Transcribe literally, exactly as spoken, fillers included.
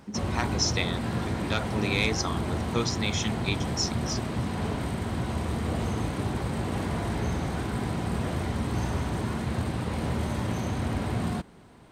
to Pakistan to conduct liaison with host nation agencies.